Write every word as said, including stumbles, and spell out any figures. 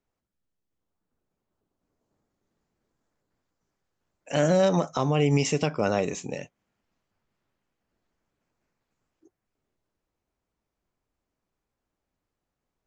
あー、まあ、あまり見せたくはないですね。